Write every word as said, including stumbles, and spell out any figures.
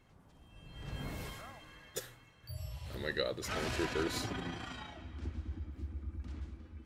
Oh my god, this commentator's...